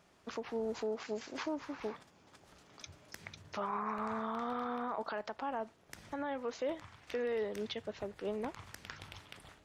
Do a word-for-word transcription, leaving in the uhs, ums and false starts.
Fu, fu, fu, fu, fu, fu, fu. Pá, o cara tá parado. Ah, não, é você? Você não tinha passado por ele, não?